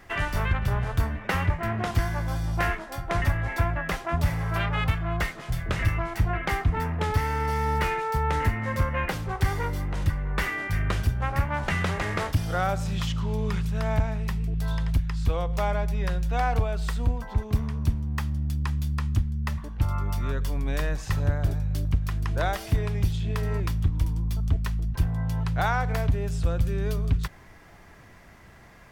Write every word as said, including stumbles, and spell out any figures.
Frases curtas, só para adiantar o assunto. O dia começa daquele jeito. Agradeço a Deus